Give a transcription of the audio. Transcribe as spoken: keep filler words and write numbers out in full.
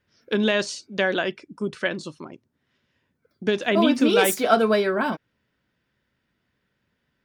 unless they're like good friends of mine. But I oh, need to like the other way around.